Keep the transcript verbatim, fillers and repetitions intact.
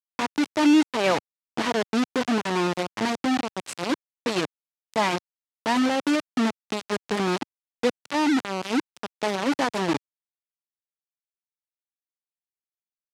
다시 써주세요. 바로 인쇄하는 게 발생하겠지. 수육. 자, 양라디오 목비 요토니 요토 만에 적어요. 가방을